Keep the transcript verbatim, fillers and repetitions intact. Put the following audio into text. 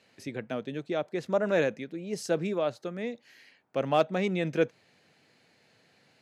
ऐसी घटना होती है जो कि आपके स्मरण में रहती है। तो ये सभी वास्तव में परमात्मा ही नियंत्रित